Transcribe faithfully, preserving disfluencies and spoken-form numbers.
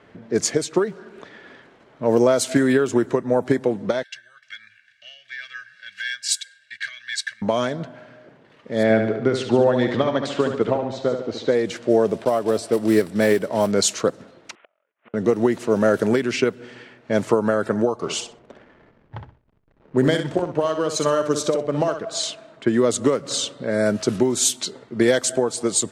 its history. Over the last few years, we put more people back to work than all the other advanced economies combined. And this growing economic strength at home set the stage for the progress that we have made on this trip. A good week for American leadership and for American workers. We made important progress in our efforts to open markets to U S goods and to boost the exports that support